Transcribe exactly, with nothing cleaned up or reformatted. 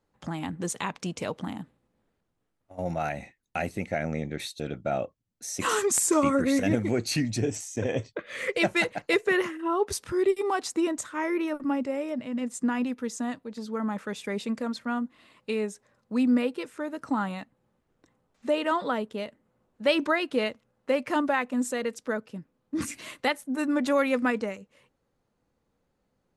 plan, this app detail plan? Oh my, I think I only understood about sixty percent of what you just said. if it if it helps pretty much the entirety of my day, and, and it's ninety percent, which is where my frustration comes from, is we make it for the client. They don't like it. They break it. They come back and said it's broken. That's the majority of my day.